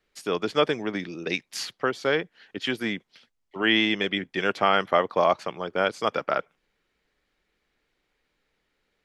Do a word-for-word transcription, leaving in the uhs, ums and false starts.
still, there's nothing really late per se. It's usually three, maybe dinner time, five o'clock, something like that. It's not that bad.